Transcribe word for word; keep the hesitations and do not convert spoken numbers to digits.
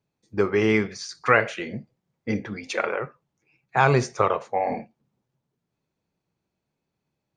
The waves crashing into each other, Alice thought of home.